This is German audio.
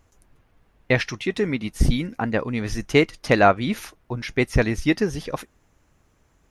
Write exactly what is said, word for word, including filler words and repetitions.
Er studierte Medizin an der Universität Tel Aviv und spezialisierte sich auf